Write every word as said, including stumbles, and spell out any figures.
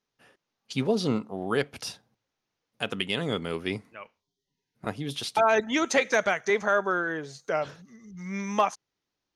He wasn't ripped at the beginning of the movie. No. Uh, he was just... Uh, you take that back. Dave Harbour is uh, must